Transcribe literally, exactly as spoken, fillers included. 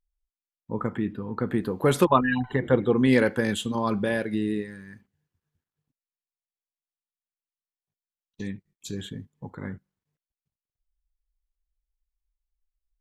Ho capito, ho capito. Questo vale anche per dormire, penso, no? Alberghi. eh, Sì, sì, sì, ok.